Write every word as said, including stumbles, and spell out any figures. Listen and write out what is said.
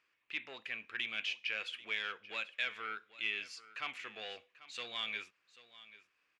people can pretty much just wear whatever is comfortable so long as